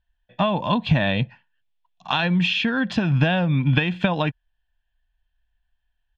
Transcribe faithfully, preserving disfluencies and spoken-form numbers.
Oh, okay. I'm sure to them, they felt like